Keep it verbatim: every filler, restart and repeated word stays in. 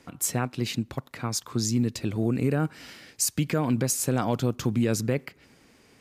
zärtlichen Podcast-Cousine Till Hoheneder, Speaker und Bestsellerautor Tobias Beck,